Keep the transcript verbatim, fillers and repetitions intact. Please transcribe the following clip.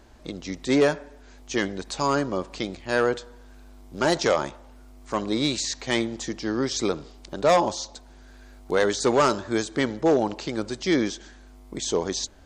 In Judea, during the time of King Herod, Magi from the east came to Jerusalem and asked, "Where is the one who has been born King of the Jews? We saw his